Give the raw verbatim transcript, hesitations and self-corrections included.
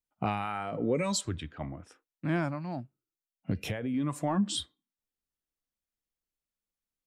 Uh, what else would you come with? Yeah, I don't know. A caddy uniforms?